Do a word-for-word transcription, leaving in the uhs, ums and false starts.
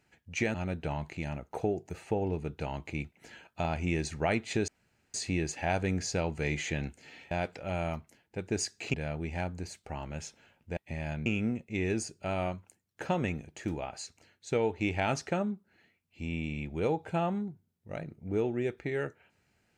gentle on a donkey, on a colt, the foal of a donkey. Uh, he is righteous. He is having salvation. That uh, that this king, uh, we have this promise that and king is uh, coming to us. So he has come. He will come. Right? Will reappear.